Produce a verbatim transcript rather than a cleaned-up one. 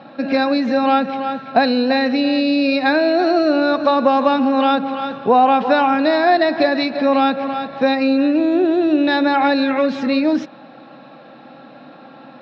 وزرك الذي أنقض ظهرك ورفعنا لك ذكرك فإن مع العسر يسرا